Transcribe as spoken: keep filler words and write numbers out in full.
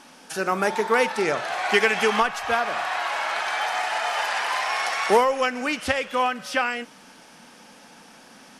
I said, I'll make a great deal. You're going to do much better. Or when we take on China,